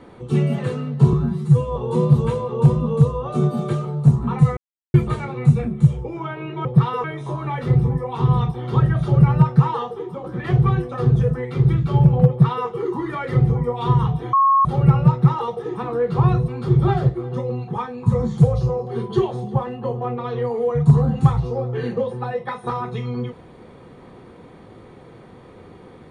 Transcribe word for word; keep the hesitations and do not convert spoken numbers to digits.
Just like a sardine.